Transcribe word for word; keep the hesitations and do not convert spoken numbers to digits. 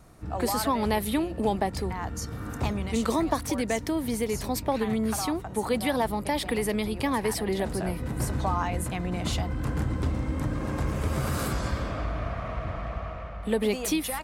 que ce soit en avion ou en bateau. Une grande partie des bateaux visaient les transports de munitions pour réduire l'avantage que les Américains avaient sur les Japonais. L'objectif,